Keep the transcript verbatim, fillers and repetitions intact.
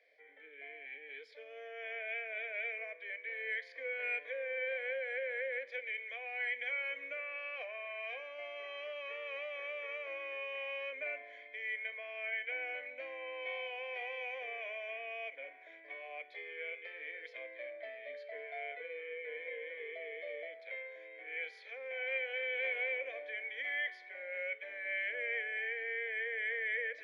Bisher habt ihr nichts gebeten in meinem Namen, in meinem Namen habt ihr nichts, habt ihr nichts gebeten. Bisher habt ihr nichts gebeten.